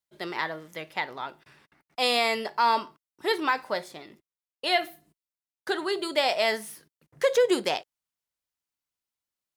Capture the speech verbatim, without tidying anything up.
them out of their catalog. And um, here's my question: If could we do that as? Could you do that?